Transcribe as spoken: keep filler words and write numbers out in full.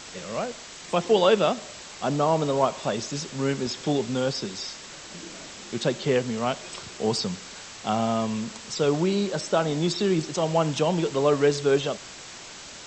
Yeah, all right? If I fall over, I know I'm in the right place. This room is full of nurses who take care of me, right? Awesome. Um, so we are starting a new series. It's on First John. We've got the low-res version up.